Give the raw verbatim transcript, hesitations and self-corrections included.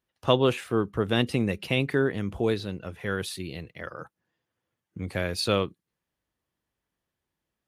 published for preventing the canker and poison of heresy and error. Okay, so